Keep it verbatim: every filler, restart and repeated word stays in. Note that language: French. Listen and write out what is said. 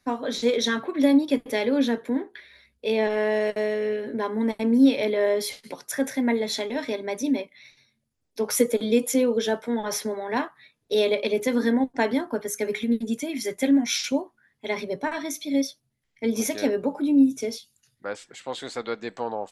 Alors, j'ai j'ai un couple d'amis qui étaient allés au Japon et heu, bah, mon amie, elle, heu, supporte très, très mal la chaleur et elle m'a dit: «Mais» donc c'était l'été au Japon à ce moment-là et elle elle était vraiment pas bien, quoi, parce qu'avec l'humidité, il faisait tellement chaud, elle arrivait pas à respirer. Elle disait qu'il y Ok. avait beaucoup d'humidité. Bah, c- je pense que ça doit dépendre en